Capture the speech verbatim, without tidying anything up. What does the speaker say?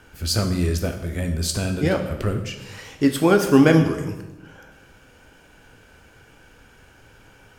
For some years that became the standard yeah. approach. It's worth remembering